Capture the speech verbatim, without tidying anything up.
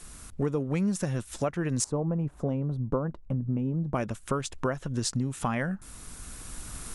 Were the wings that had fluttered in so many flames burnt and maimed by the first breath of this new fire?